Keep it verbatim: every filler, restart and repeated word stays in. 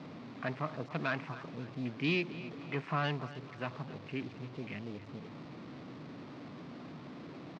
einfach, es hat mir einfach die Idee gefallen, dass ich gesagt habe, okay, ich möchte gerne jetzt